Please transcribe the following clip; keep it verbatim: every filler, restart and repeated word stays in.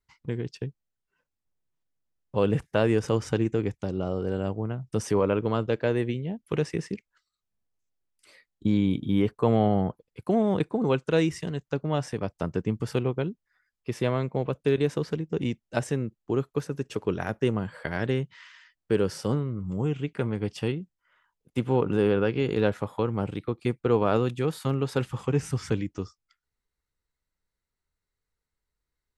¿Me cachai? O el estadio Sausalito que está al lado de la laguna. Entonces igual algo más de acá de Viña, por así decir. Y, y es como, es como, es como igual tradición, está como hace bastante tiempo ese local, que se llaman como Pastelería Sausalito, y hacen puras cosas de chocolate, manjares, pero son muy ricas, ¿me cachai? Tipo, de verdad que el alfajor más rico que he probado yo son los alfajores Sausalitos.